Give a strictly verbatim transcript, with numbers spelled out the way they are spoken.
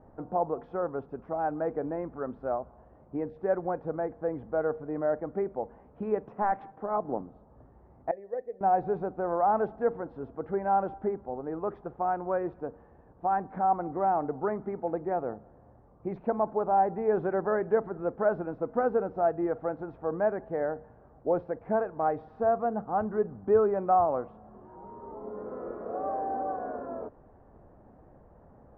in public service to try and make a name for himself. He instead went to make things better for the American people. He attacks problems. And he recognizes that there are honest differences between honest people, and he looks to find ways to find common ground, to bring people together. He's come up with ideas that are very different than the president's. The president's idea, for instance, for Medicare was to cut it by seven hundred billion dollars.